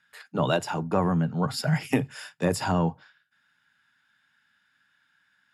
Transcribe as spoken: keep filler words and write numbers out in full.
No, that's how government works. Sorry. That's how